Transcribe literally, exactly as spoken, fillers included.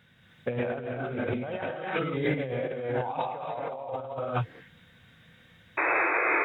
لا يحدث معسكر